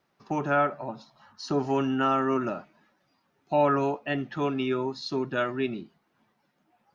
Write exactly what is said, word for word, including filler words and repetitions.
Supporter of Savonarola, Paolo Antonio Soderini.